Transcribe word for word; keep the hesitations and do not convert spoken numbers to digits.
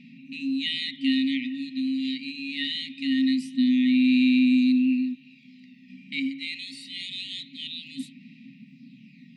إياك نعبد وإياك نستعين اهدنا الصراط المستقيم